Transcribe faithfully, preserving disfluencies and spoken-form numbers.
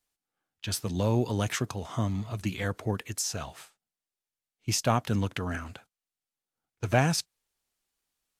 just the low electrical hum of the airport itself. He stopped and looked around. The vast